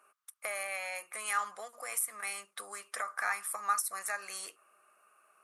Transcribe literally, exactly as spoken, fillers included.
é, ganhar um bom conhecimento e trocar informações ali